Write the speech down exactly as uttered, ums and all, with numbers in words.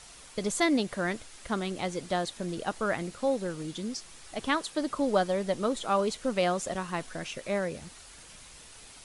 The descending current, coming as it does from the upper and colder regions, accounts for the cool weather that most always prevails at a high-pressure area.